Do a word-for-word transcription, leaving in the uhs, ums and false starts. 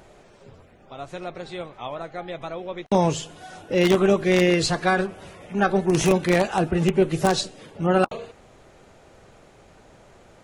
Para hacer la presión, ahora cambia para Hugo Vitale. Eh, yo creo que sacar una conclusión que al principio quizás no era la...